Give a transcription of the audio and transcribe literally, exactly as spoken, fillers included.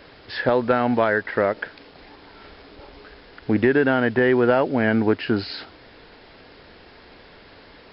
It's held down by our truck. We did it on a day without wind, which is